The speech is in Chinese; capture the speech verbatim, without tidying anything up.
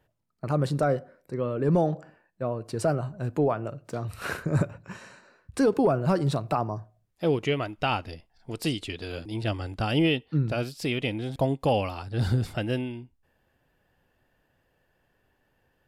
那他们现在这个联盟要解散了，哎，不玩了，这样。这个不玩了，它影响大吗？哎，我觉得蛮大的，我自己觉得影响蛮大，因为它是有点就是公购啦，就是反正